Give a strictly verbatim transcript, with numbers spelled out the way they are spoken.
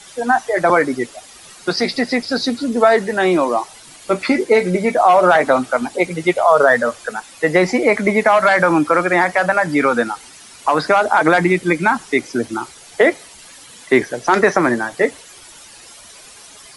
है ना, ये डबल डिजिट है, तो सिक्सटी सिक्स से सिक्स डिवाइड नहीं होगा, तो फिर एक डिजिट और राइट डाउन करना, एक डिजिट और राइट डाउन करना। तो जैसे ही एक डिजिट और राइट डाउन करोगे तो यहाँ क्या देना, जीरो देना, और उसके बाद अगला डिजिट लिखना, सिक्स लिखना। ठीक ठीक सर, शांति समझना। ठीक।